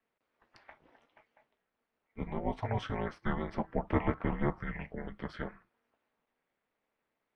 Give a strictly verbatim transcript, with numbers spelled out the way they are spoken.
Las nuevas soluciones deben soportar la carga de la argumentación.